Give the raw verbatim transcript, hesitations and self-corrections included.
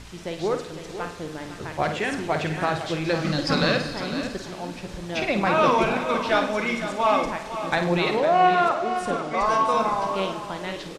Facem, facem casturile, bineînțeles. Cine-i mai tăpit? Ai murit? Ai murit?